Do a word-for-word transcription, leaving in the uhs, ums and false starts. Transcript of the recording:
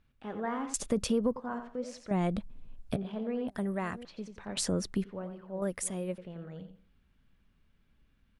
At last the tablecloth was spread, and Henry unwrapped his parcels before the whole excited family.